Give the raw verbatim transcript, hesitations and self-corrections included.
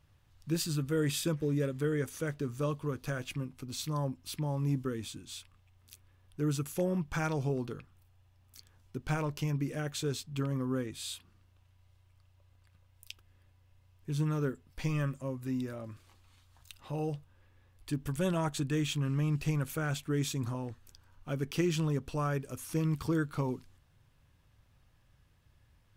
This is a very simple yet a very effective Velcro attachment for the small, small knee braces. There is a foam paddle holder. The paddle can be accessed during a race. Here's another pan of the um, hull. To prevent oxidation and maintain a fast racing hull, I've occasionally applied a thin clear coat